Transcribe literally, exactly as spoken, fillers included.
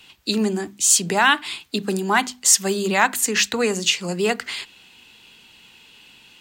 именно себя и понимать свои реакции, что я за человек.